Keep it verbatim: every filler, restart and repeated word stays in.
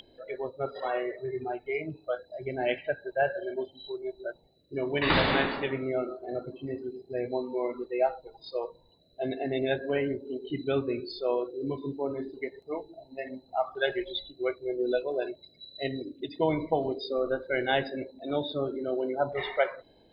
it was not my really my game, but again I accepted that, and the most important is that you know winning that match giving me an opportunity to play one more the day after. So and and in that way you can keep building. So the most important is to get through, and then after that you just keep working on your level, and and it's going forward. So that's very nice, and and also you know when you have those practices.